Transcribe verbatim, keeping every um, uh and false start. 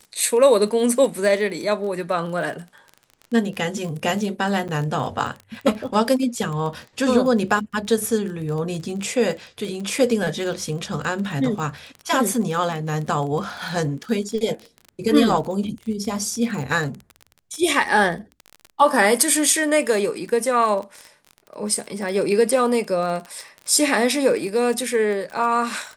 除了我的工作不在这里，要不我就搬过来了。那你赶紧赶紧搬来南岛吧！哎，我要跟你讲哦，就如果嗯你爸妈这次旅游你已经确就已经确定了这个行程安排的嗯话，下次嗯你要来南岛，我很推荐你跟你老嗯，公一起去一下西海岸。西海岸，OK，就是是那个有一个叫，我想一下，有一个叫那个西海岸是有一个就是啊。